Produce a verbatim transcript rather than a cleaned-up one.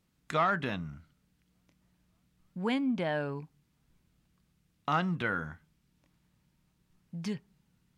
garden, window, under, d,